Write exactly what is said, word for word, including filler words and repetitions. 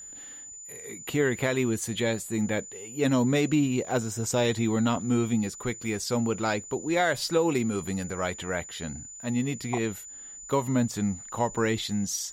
Ciara Kelly was suggesting that, you know, maybe as a society we're not moving as quickly as some would like, but we are slowly moving in the right direction. And you need to give governments and corporations